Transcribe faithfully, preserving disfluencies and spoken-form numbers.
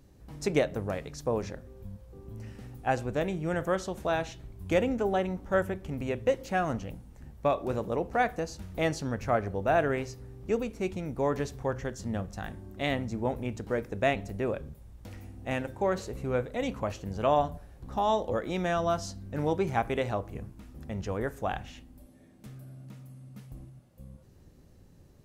to get the right exposure. As with any universal flash, getting the lighting perfect can be a bit challenging, but with a little practice and some rechargeable batteries, you'll be taking gorgeous portraits in no time, and you won't need to break the bank to do it. And of course, if you have any questions at all, call or email us and we'll be happy to help you. Enjoy your flash.